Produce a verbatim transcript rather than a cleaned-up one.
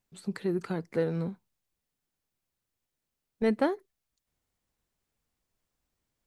musun kredi kartlarını? Neden?